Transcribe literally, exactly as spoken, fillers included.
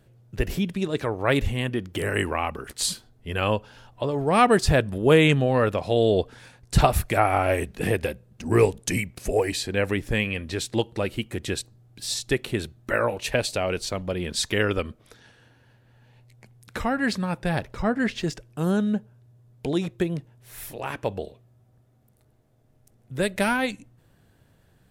that he'd be like a right-handed Gary Roberts, you know? Although Roberts had way more of the whole tough guy, had that real deep voice and everything, and just looked like he could just stick his barrel chest out at somebody and scare them. Carter's not that. Carter's just unbleeping flappable. That guy,